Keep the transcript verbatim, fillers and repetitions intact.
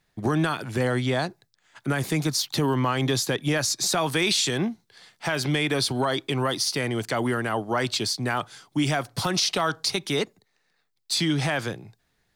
We're not there yet. And I think it's to remind us that, yes, salvation has made us right in right standing with God. We are now righteous. Now we have punched our ticket to heaven.